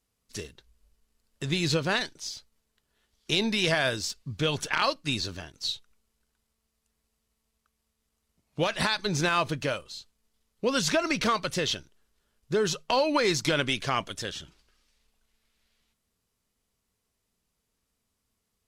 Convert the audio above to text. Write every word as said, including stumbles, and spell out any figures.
these events. Indy has built out these events. What happens now if it goes? Well, there's going to be competition. There's always going to be competition.